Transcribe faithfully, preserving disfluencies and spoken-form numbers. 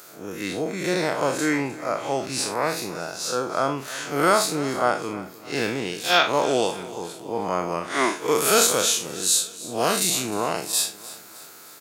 Uh, yeah, I'm doing uh, all piece of writing there. So, um, we're asking you about them in a minute. Not all of them, of course, all my one. But the first question is, why did you write?